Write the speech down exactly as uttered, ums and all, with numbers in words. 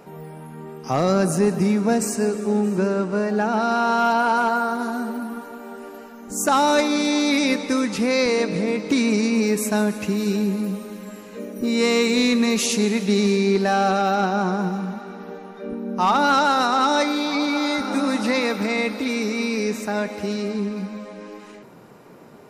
आज दिवस उंगवला साई तुझे भेटीसाठी येईन शिर्डीला आई तुझे भेटीसाठी।